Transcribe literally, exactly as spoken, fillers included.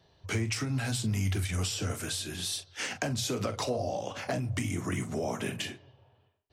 Patron has need of your services. Answer the call and be rewarded.